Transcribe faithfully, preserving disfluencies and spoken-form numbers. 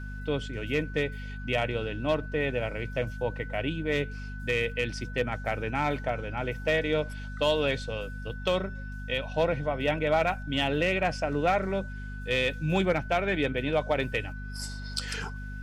y oyentes, Diario del Norte, de la revista Enfoque Caribe, del Sistema Cardenal, Cardenal Estéreo, todo eso. Doctor eh, Jorge Fabián Guevara, me alegra saludarlo. Eh, muy buenas tardes, bienvenido a Cuarentena.